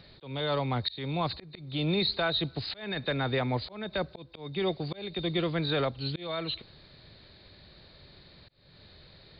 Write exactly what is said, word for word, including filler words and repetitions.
το Μέγαρο Μαξίμου, αυτή την κοινή στάση που φαίνεται να διαμορφώνεται από τον κύριο Κουβέλη και τον κύριο Βενιζέλο, από τους δύο άλλους.